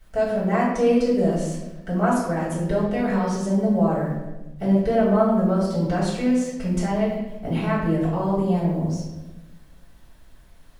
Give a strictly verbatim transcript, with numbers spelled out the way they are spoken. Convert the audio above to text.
But from that day to this, the muskrats have built their houses in the water, and have been among the most industrious, contented, and happy of all the animals.